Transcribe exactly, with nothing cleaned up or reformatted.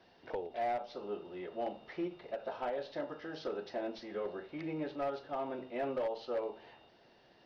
cold? Absolutely. It won't peak at the highest temperature, so the tendency to overheating is not as common, and also